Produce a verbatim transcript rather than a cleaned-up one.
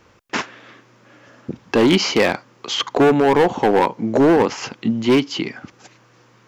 Таисия Скоморохова «Голос. Дети».